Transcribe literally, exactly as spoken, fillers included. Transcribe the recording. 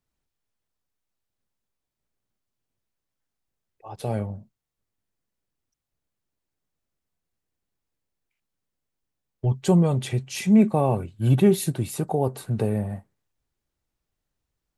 맞아요. 어쩌면 제 취미가 일일 수도 있을 것 같은데,